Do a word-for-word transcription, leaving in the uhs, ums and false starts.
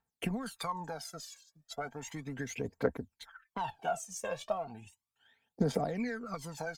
gewusst haben, dass es zwei verschiedene Geschlechter gibt. Ah, das ist erstaunlich. Das eine, also das heißt,